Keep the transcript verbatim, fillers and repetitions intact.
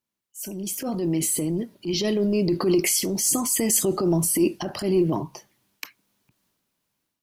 Son histoire de mécène est jalonnée de collections sans cesse recommencées après les ventes.